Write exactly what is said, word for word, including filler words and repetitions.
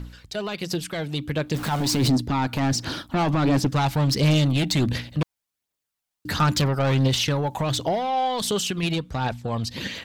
to like and subscribe to the Productive Conversations podcast on all podcasting platforms and YouTube. And content regarding this show across all social media platforms.